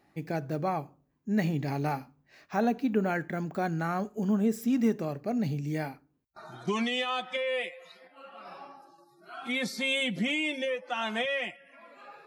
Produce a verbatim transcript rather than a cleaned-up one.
का दबाव नहीं डाला। हालांकि डोनाल्ड ट्रंप का नाम उन्होंने सीधे तौर पर नहीं लिया। दुनिया के किसी भी नेता ने